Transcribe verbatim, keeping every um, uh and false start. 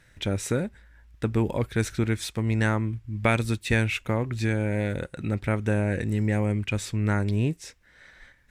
czasy. To był okres, który wspominam bardzo ciężko, gdzie naprawdę nie miałem czasu na nic.